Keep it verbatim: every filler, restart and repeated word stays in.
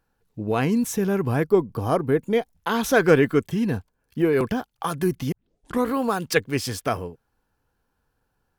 Wine cellar भएको घर भेट्ने आशा गरेको थिइनँ, यो एउटा अद्वितीय र रोमाञ्चक विशेषता हो।